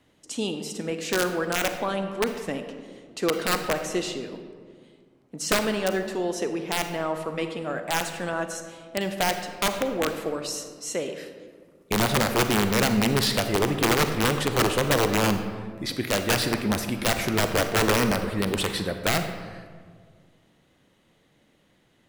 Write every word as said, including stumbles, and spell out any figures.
teams to make sure we're not applying groupthink to a complex issue. And so many other tools that we have now for making our astronauts, and in fact, our whole workforce, safe. Η NASA αναφέρει την ημέρα μνήμης καθιερώθηκε λόγω τριών ξεχωριστών τραγωδιών της πυρκαγιάς στη δοκιμαστική κάψουλα του Απόλλω ένα το χίλια εννιακόσια εξήντα επτά,